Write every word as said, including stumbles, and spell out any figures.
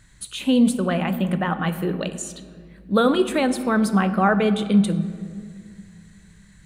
It's changed the way I think about my food waste. Lomi transforms my garbage into